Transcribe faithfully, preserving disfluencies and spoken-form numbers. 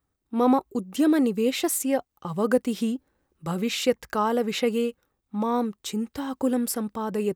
मम उद्यमनिवेशस्य अवगतिः भविष्यत्कालविषये मां चिन्ताकुलं सम्पादयति।